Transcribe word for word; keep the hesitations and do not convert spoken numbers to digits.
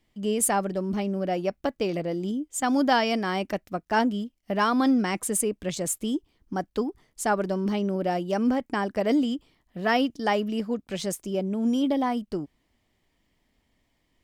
ಗೆ ಸಾವಿರದ ಒಂಬೈನೂರ ಎಪ್ಪತ್ತೇಳರಲ್ಲಿ ಸಮುದಾಯ ನಾಯಕತ್ವಕ್ಕಾಗಿ ರಾಮನ್ ಮ್ಯಾಗ್ಸೆಸೆ ಪ್ರಶಸ್ತಿ ಮತ್ತು ಸಾವಿರದ ಒಂಬೈನೂರ ಎಂಬತ್ತ್ನಾಲ್ಕರಲ್ಲಿ ರೈಟ್ ಲೈವ್ಲಿಹುಡ್ ಪ್ರಶಸ್ತಿಯನ್ನು ನೀಡಲಾಯಿತು.